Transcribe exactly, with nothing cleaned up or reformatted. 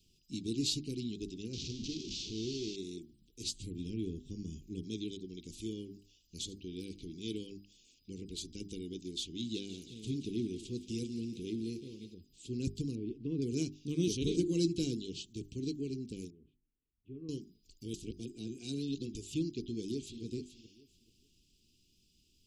y ver ese cariño que tenía la gente fue extraordinario, Juanma. Los medios de comunicación, las autoridades que vinieron, los representantes del Betis de Sevilla, eh, fue increíble, fue tierno, increíble. Qué bonito. Fue un acto maravilloso. No, de verdad, no, no, después de cuarenta años, después de cuarenta años, yo no, a ver, al año de Concepción que tuve ayer, fíjate,